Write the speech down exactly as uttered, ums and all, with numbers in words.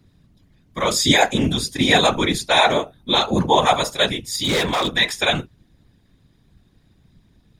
Pro sia industria laboristaro la urbo havas tradicie maldekstran